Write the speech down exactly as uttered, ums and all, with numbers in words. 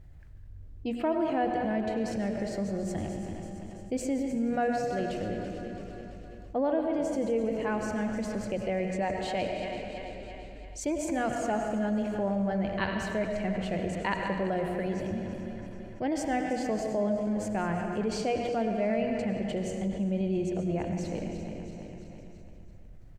You've probably heard that no two snow crystals are the same. This is mostly true. A lot of it is to do with how snow crystals get their exact shape. Since snow itself can only form when the atmospheric temperature is at or below freezing, when a snow crystal is fallen from the sky, it is shaped by the varying temperatures and humidities of the atmosphere.